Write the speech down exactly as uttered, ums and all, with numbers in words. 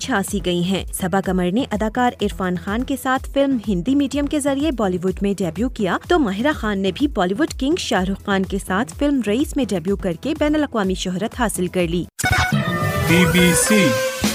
छियासी गई हैं। सबा कमर ने अदाकार इरफान खान के साथ फिल्म हिंदी मीडियम के जरिए बॉलीवुड में डेब्यू किया, तो माहिरा खान ने भी बॉलीवुड किंग शाहरुख खान के साथ फिल्म रईस में डेब्यू करके बैनुल अक़वामी शोहरत हासिल कर ली। B B C